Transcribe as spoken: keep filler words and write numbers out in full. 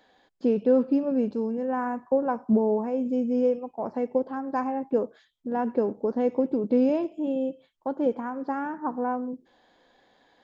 Chỉ trừ khi mà ví dụ như là câu lạc bộ hay gì gì mà có thầy cô tham gia, hay là kiểu là kiểu của thầy cô chủ trì ấy, thì có thể tham gia, hoặc là